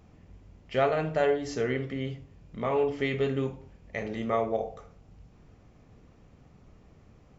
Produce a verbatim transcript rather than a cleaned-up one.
Jalan Tari Serimpi, Mount Faber Loop and Limau Walk.